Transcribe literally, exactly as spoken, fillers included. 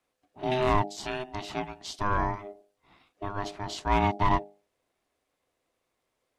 He had seen the shooting star. He was persuaded that it